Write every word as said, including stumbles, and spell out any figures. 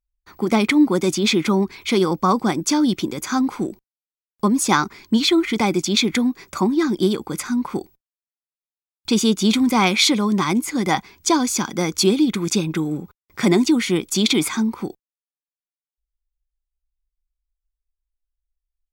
古代中国的集市中设有保管交易品的仓库，我们想弥生时代的集市中同样也有过仓库。这些集中在市楼南侧的较小的掘立柱建筑物，可能就是集市仓库。